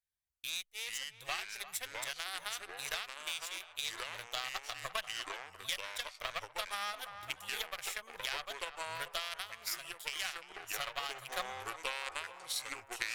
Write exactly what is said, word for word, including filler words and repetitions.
एतेषु द्वात्रिंशत् जनाः इराक् देशे एव मृताः अभवन् यच्च प्रवर्तमान द्वितीयवर्षं यावत् मृतानां संख्यया सर्वाधिकं